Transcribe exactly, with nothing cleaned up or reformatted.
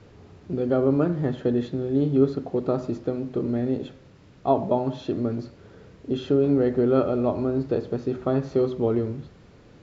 the government has traditionally used a quota system to manage outbound shipments issuing regular allotments that specify sales volumes